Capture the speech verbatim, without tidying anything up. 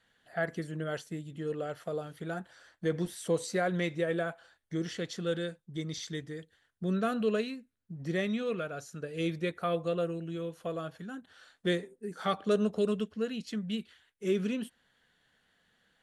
Herkes üniversiteye gidiyorlar falan filan ve bu sosyal medyayla görüş açıları genişledi. Bundan dolayı direniyorlar aslında. Evde kavgalar oluyor falan filan ve haklarını korudukları için bir evrim